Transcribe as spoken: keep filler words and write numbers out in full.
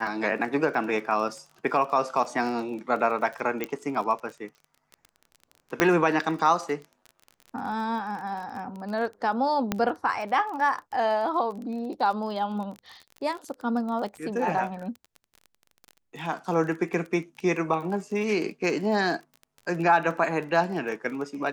Nah, nggak enak juga kan pakai kaos. Tapi kalau kaos-kaos yang rada-rada keren dikit sih nggak apa-apa sih. Tapi lebih banyak kan kaos sih. Ah, ah, ah, ah. Menurut kamu berfaedah nggak eh, hobi kamu yang meng- yang suka mengoleksi Itu barang ya, ini? ya kalau dipikir-pikir banget sih, kayaknya nggak ada faedahnya deh kan masih banyak